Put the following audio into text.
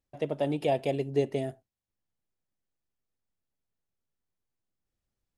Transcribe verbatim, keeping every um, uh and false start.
पता नहीं क्या क्या लिख देते हैं।